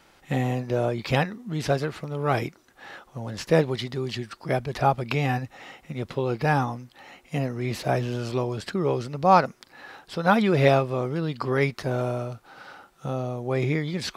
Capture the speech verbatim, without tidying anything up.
and uh, you can't resize it from the right. Well, instead, what you do is you grab the top again and you pull it down, and it resizes as low as two rows in the bottom. So now you have a really great uh, uh, way here. You can